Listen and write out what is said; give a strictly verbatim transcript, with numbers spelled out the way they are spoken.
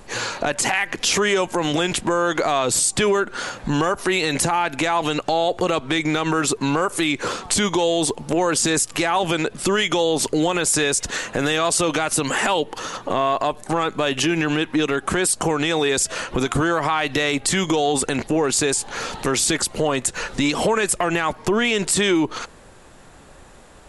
attack trio from Lynchburg, uh, Stewart, Murphy, and Todd Galvin all put up big numbers. Murphy, two goals, four assists. Galvin, three goals, one assist. And they also got some help uh, up front by junior midfielder Chris Cornelius with a career-high day, two goals and four assists for six points. The Hornets are now three and two.